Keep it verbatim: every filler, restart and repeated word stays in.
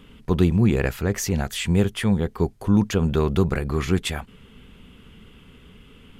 podejmuje refleksję nad śmiercią jako kluczem do dobrego życia.